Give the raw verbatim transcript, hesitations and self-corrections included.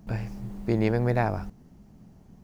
ปีนี้แม่งไม่ได้ว่ะ